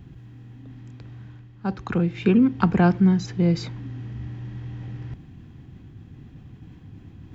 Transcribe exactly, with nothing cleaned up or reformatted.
открой фильм обратная связь